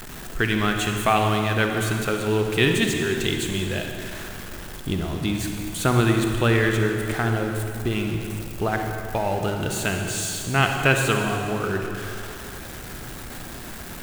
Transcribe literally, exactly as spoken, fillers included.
pretty much, and following it ever since I was a little kid. It just irritates me that, you know, these some of these players are kind of being blackballed in the sense, not, that's the wrong word.